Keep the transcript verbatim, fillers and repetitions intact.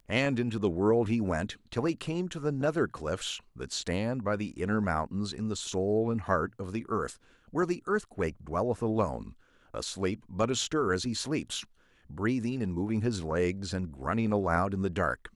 And into the world he went, till he came to the nether cliffs that stand by the inner mountains in the soul and heart of the earth, where the earthquake dwelleth alone, asleep but astir as he sleeps, breathing and moving his legs and grunting aloud in the dark.